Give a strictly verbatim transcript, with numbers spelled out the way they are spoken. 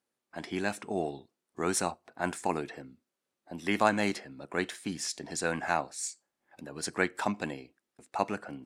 And he left all, rose up, and followed him. And Levi made him a great feast in his own house, and there was a great company of publicans